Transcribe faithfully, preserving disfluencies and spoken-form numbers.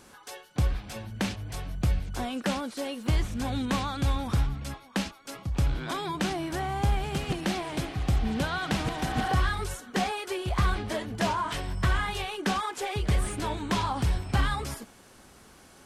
I ain't gonna take this no more, no. Oh, baby, yeah. No, no. Bounce, baby, out the door. I ain't gonna take this no more. Bounce.